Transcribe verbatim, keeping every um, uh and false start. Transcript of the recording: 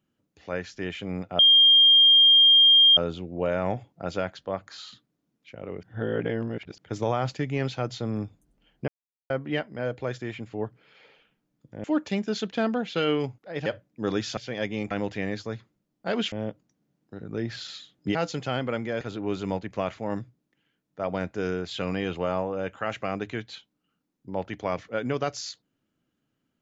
PlayStation as well as Xbox. Shadow of Her, because the last two games had some. No, uh, yeah, uh, PlayStation four. Uh, fourteenth of September, so it yep. released something again simultaneously. I was uh, release. Yeah, had some time, but I'm guessing because it was a multi-platform that went to Sony as well. Uh, Crash Bandicoot, multi-platform. Uh, no, that's